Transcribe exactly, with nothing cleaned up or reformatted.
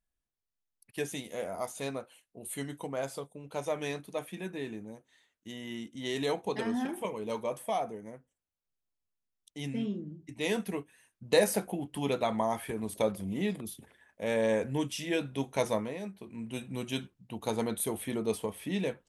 Que assim, é, a cena, o filme começa com o casamento da filha dele, né? E, e ele é o poderoso Aham, chefão, ele é o Godfather, né? E, sim. e dentro dessa cultura da máfia nos Estados Unidos, é, no dia do casamento, no, no dia do casamento do seu filho ou da sua filha,